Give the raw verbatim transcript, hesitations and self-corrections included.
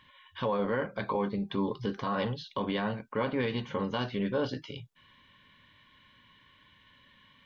However, according to The Times, Obiang graduated from that university.